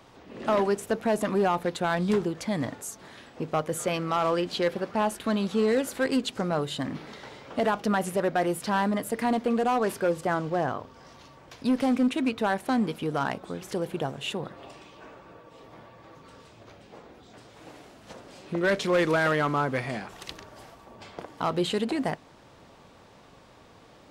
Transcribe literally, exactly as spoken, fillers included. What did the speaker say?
Oh, it's the present we offer to our new lieutenants. We bought the same model each year for the past twenty years for each promotion. It optimizes everybody's time, and it's the kind of thing that always goes down well. You can contribute to our fund if you like. We're still a few dollars short. Congratulate Larry on my behalf. I'll be sure to do that.